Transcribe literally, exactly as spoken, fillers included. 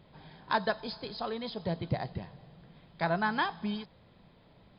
Adab istiqsal ini sudah tidak ada. Karena Nabi